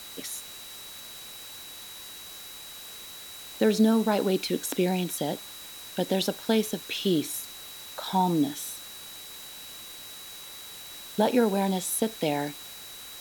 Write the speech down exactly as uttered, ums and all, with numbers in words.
Yes. There's no right way to experience it, but there's a place of peace, calmness. Let your awareness sit there